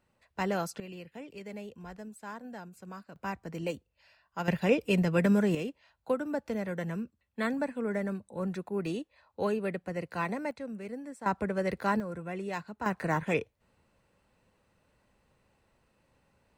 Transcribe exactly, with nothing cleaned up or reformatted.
பல ஆஸ்திரேலியர்கள் இதனை மதம் சார்ந்த அம்சமாக பார்ப்பதில்லை. அவர்கள் இந்த விடுமுறையை குடும்பத்தினருடனும் நண்பர்களுடனும் ஒன்று கூடி ஓய்வெடுப்பதற்கான மற்றும் விருந்து சாப்பிடுவதற்கான ஒரு வழியாக பார்க்கிறார்கள்.